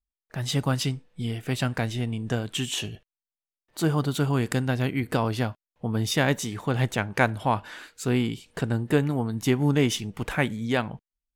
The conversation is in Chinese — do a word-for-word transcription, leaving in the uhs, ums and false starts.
感谢关心，也非常感谢您的支持。最后的最后也跟大家预告一下，我们下一集会来讲干话，所以可能跟我们节目类型不太一样哦。